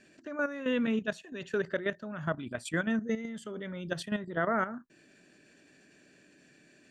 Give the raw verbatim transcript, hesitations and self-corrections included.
Tema de meditación, de hecho descargué hasta unas aplicaciones de sobre meditaciones grabadas.